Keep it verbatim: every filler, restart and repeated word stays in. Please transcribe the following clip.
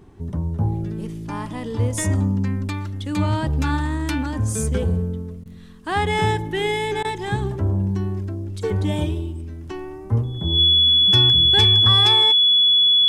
If I had listened to what my mother said, I'd have been at home today.